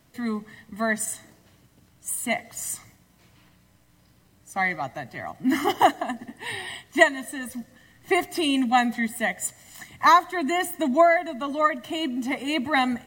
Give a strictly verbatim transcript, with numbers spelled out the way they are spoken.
through verse six. Sorry about that, Daryl. Genesis fifteen, one through six. After this, the word of the Lord came to Abram